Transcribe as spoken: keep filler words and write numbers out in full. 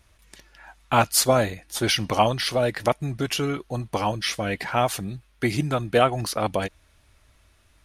A zwei zwischen Braunschweig-Watenbüttel und Braunschweig Hafen behindern Bergungsarbeiten.